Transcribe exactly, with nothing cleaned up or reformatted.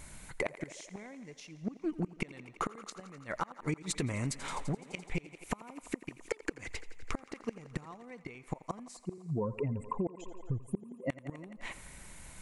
after swearing that she wouldn't weaken and encourage them in their outrageous demands, went and paid five dollars and fifty cents, think of it, practically a dollar a day for unskilled work and, of course, her food and room.